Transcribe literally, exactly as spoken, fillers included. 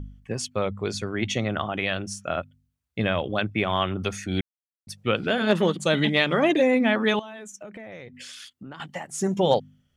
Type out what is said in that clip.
this book was reaching an audience that, you know, went beyond the food. But then once I began writing, I realized, okay, not that simple.